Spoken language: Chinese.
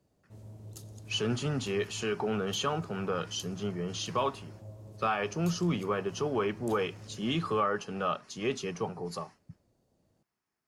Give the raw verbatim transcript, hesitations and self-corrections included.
神经节是功能相同的神经元细胞体，在中枢以外的周围部位集合而成的结节状构造。